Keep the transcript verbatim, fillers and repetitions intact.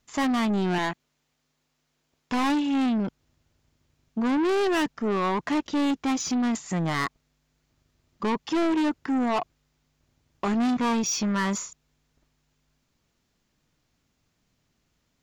様には、大変、ご迷惑をおかけいたしますが、ご協力を、お願いします。